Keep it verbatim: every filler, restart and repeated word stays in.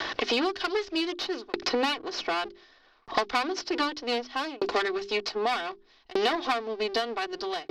If you will come with me to Chiswick tonight, Lestrade, I'll promise to go to the Italian quarter with you tomorrow, and no harm will be done by the delay.